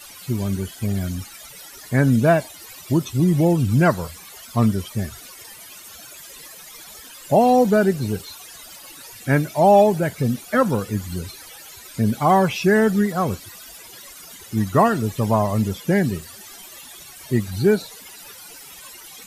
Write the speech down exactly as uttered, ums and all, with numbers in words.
to understand, and that which we will never understand. All that exists, and all that can ever exist in our shared reality, regardless of our understanding, exists